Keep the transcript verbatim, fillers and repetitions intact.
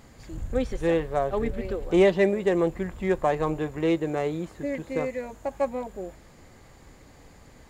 Oui, c'est ça. Élevage. Ah oui, plutôt. Ouais. Et il n'y a jamais eu tellement de culture, par exemple de blé, de maïs, culture, ou tout ça? Pas, pas beaucoup.